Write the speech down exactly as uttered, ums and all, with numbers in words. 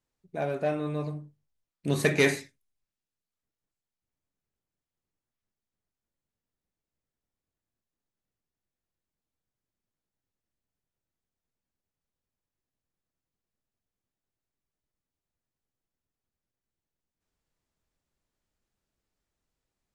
La verdad no, no, no sé qué es.